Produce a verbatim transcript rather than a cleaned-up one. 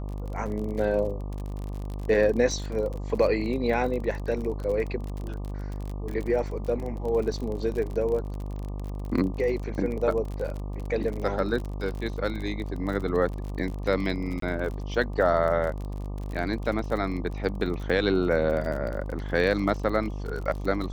عن آه، ناس ف- فضائيين يعني بيحتلوا كواكب، واللي بيقف قدامهم هو اللي اسمه زيدك دوت. مم. جاي في الفيلم انت دوت آه، بيتكلم انت عن خليت في سؤال اللي يجي في دماغي دلوقتي. انت من آه، بتشجع، يعني انت مثلا بتحب الخيال ال- آه، الخيال مثلا في الافلام